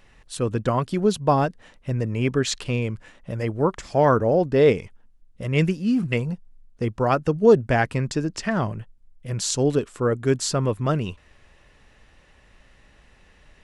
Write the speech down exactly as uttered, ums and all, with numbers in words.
So the donkey was bought, and the neighbors came, and they worked hard all day. And in the evening, they brought the wood back into the town and sold it for a good sum of money.